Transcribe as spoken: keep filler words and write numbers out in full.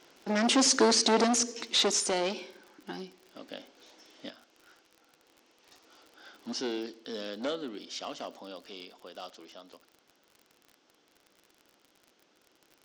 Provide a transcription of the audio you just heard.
Elementary school students should stay, right? Okay, yeah. 我们是呃 nursery 小小朋友可以回到主日相中。